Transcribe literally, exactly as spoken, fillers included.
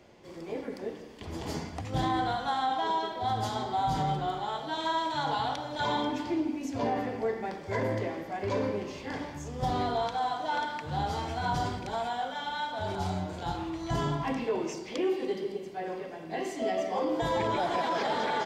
in the neighborhood. La la la la la la la la la la la. Which couldn't be so bad if it weren't my birthday on Friday with the insurance. La la la la la la la la la la la. I could always pay for the tickets if I don't get my medicine next month.